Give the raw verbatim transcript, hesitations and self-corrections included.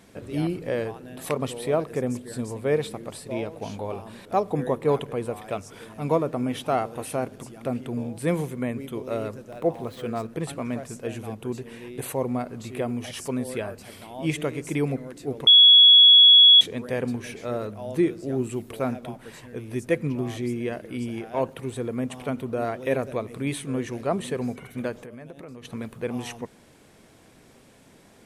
E, de forma especial, queremos desenvolver esta parceria com Angola, tal como qualquer outro país africano. Angola também está a passar por, portanto, um desenvolvimento uh, populacional, principalmente da juventude, de forma, digamos, exponencial. E isto aqui cria uma oportunidade em termos uh, de uso, portanto, de tecnologia e outros elementos, portanto, da era atual. Por isso, nós julgamos ser uma oportunidade tremenda para nós também podermos expor.